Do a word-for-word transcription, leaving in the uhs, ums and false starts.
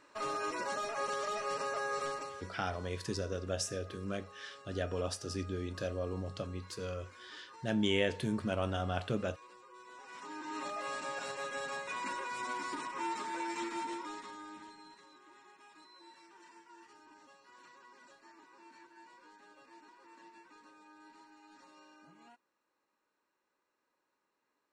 Három évtizedet beszéltünk meg, nagyjából azt az időintervallumot, amit nem mi éltünk, mert annál már többet.